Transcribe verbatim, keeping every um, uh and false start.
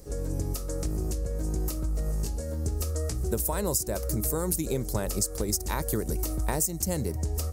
The final step confirms the implant is placed accurately, as intended,